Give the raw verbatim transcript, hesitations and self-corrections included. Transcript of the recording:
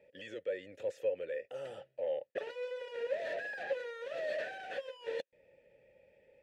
L'isopaïne transforme les A en